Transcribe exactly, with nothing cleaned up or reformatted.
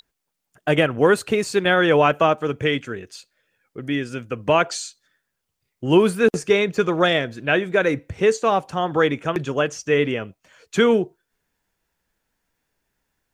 Again, worst case scenario I thought for the Patriots would be as if the Bucs lose this game to the Rams. Now you've got a pissed off Tom Brady coming to Gillette Stadium to